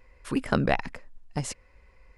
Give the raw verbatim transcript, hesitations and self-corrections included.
If we come back, I see.